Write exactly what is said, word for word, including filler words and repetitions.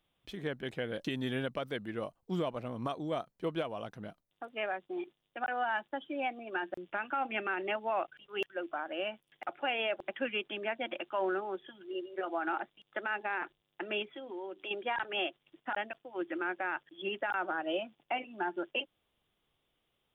ဖြစ်ခဲ့ပြခဲ့တဲ့အခြေအနေတွေနဲ့ပတ်သက်ပြီးတော့ဥစွာပထမမဦးကပြောပြပါလားခင်ဗျဟုတ်ကဲ့ပါရှင်ကျွန်တော်ကဆက်ရှိရက်နေ့မှာဘန်ကောက်မြန်မာ network ဝေးလုပ်ပါတယ်အဖွဲ့ရဲ့အထွေထွေတင်ပြချက်တဲ့အကုန်လုံးကိုစုစည်းပြီးတော့ပေါ့နော်ကျွန်မကအမေစုကိုတင်ပြမဲ့စာတမ်းတစ်ခုကိုကျွန်မကရေးသားပါတယ်အဲ့ဒီမှာဆို